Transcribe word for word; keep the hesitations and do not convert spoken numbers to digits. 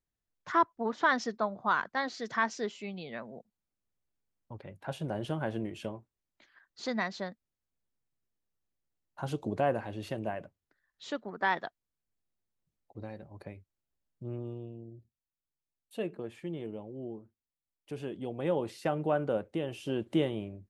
它不算是动画，但是它是虚拟人物，？OK，他是男生还是女生？是男生，他是古代的还是现代的？是古代的。古代的，OK。嗯，这个虚拟人物就是有没有相关的电视、电影